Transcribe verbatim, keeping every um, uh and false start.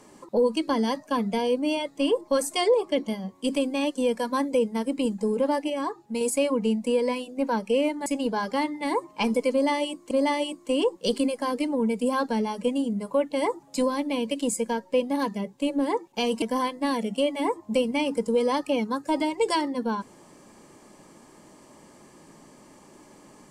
ඕගේ පළාත් කණ්ඩායමේ ඇති හොස්ටල් එකට. ඉතින් නෑ ගිය ගමන් දෙන්නගේ පින්තූර වගේ මේසේ උඩින් තියලා ඉන්නේ වගේම නිවා ගන්න ඇඳට වෙලා ඉත් වෙලා ඉත්තේ එකිනෙකාගේ මූණ දිහා බලාගෙන ඉන්නකොට ජුවන් ඇයට කිස් එකක් දෙන්න හදද්දිම ඇයි ගහන්න අරගෙන දෙන්න එකතු වෙලා කෑමක් හදන්න ගන්නවා.